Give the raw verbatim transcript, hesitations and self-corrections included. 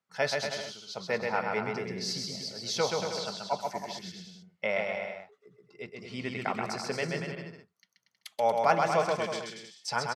Kristus som den her ventede Messias, og de så ham som opfyldelsen af hele det gamle testamente. Og bare lige for at knytte tanken